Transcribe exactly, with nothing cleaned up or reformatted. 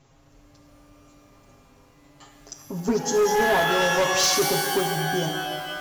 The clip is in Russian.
выйти из радио вообще тупой сбер